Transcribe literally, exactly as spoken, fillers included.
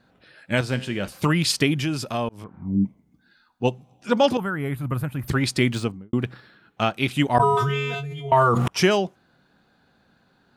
And that's essentially uh, three stages of, well, there are multiple variations, but essentially three stages of mood. Uh, if you are green, then you are chill.